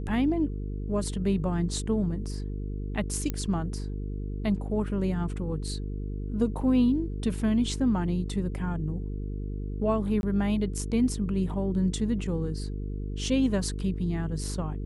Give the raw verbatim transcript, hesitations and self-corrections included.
Payment was to be by instalments at six months and quarterly afterwards. The Queen to furnish the money to the Cardinal, while he remained ostensibly holden to the jewellers, she thus keeping out of sight.